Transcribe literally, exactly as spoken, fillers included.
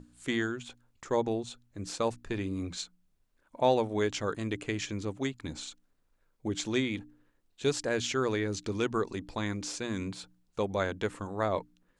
fears, troubles, and self-pityings, all of which are indications of weakness, which lead, just as surely as deliberately planned sins, though by a different route,